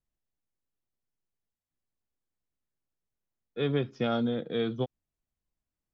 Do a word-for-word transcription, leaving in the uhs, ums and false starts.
Evet yani e,